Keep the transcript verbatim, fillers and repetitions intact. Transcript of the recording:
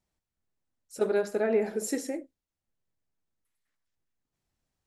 Sobre Australia, sí, sí.